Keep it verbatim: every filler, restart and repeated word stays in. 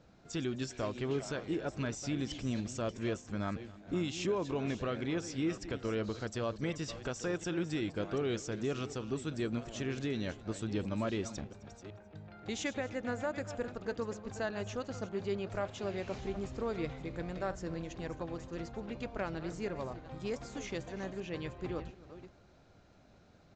Те люди сталкиваются и относились к ним соответственно. И еще огромный прогресс есть, который я бы хотел отметить, касается людей, которые содержатся в досудебных учреждениях, в досудебном аресте. Еще пять лет назад эксперт подготовил специальный отчет о соблюдении прав человека в Приднестровье. Рекомендации нынешнее руководство республики проанализировало. Есть существенное движение вперед.